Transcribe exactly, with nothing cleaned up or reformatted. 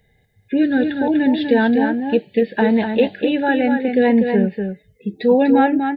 Für Neutronensterne gibt es eine äquivalente Grenze, die Tolman